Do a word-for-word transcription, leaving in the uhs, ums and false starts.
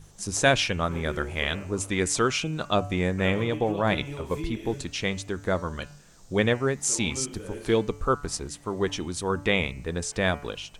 Secession, on the other hand, was the assertion of the inalienable right of a people to change their government whenever it ceased to fulfill the purposes for which it was ordained and established.